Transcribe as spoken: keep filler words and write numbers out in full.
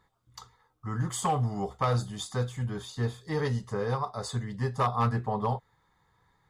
Le Luxembourg passe du statut de fief héréditaire à celui d'État indépendant.